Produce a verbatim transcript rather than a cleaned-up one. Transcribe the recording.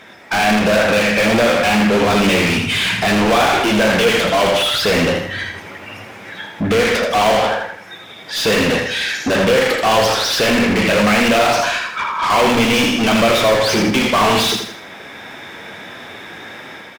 and uh, rectangular and oval navy. And what is the depth of sand? Depth of sand. The depth of sand determines the how many numbers of fifty pounds